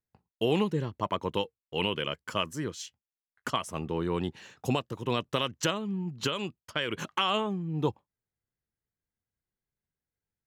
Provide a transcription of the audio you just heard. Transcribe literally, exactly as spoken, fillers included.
小野寺パパこと小野寺和義。母さん同様に困ったことがあったらじゃんじゃん頼るアンド